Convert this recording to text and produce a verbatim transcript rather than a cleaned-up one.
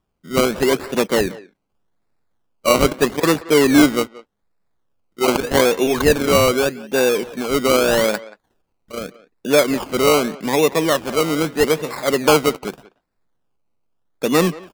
في اكسترا تايم. هكتور فورست وليفا وغير الواد اسمه ايه ده، لا مش فران، ما هو طلع فران ونزل راس الحرب ده فيكتور. تمام.